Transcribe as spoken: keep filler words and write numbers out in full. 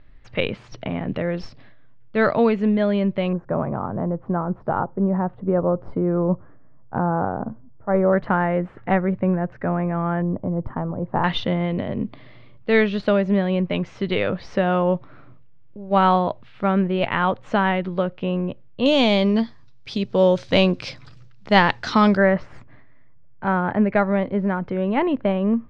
paced, and there's there are always a million things going on, and it's nonstop, and you have to be able to uh, prioritize everything that's going on in a timely fashion, and there's just always a million things to do. So while from the outside looking in, people think that Congress uh, and the government is not doing anything,